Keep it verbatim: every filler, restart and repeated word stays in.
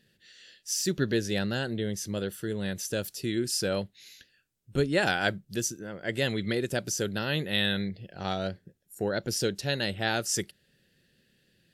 super busy on that and doing some other freelance stuff too. So, but yeah, I, this again, we've made it to episode nine, and uh, for episode ten, I have sec-